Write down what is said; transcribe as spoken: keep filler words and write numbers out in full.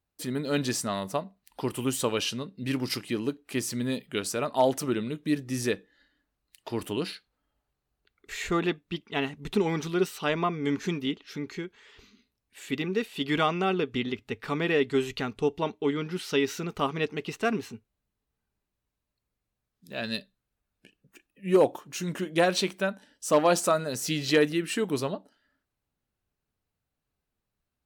filmin öncesini anlatan, Kurtuluş Savaşı'nın bir buçuk yıllık kesimini gösteren altı bölümlük bir dizi Kurtuluş. Şöyle bir, yani bütün oyuncuları saymam mümkün değil. Çünkü filmde figüranlarla birlikte kameraya gözüken toplam oyuncu sayısını tahmin etmek ister misin? Yani yok. Çünkü gerçekten savaş sahneleri, C G I diye bir şey yok o zaman.